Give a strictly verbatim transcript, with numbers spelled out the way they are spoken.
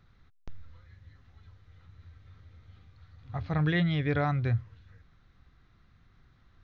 оформление веранды